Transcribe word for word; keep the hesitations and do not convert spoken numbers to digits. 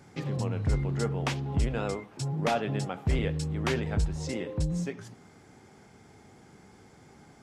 If you want to dribble, dribble, you know, riding in my Fiat, you really have to see it. Six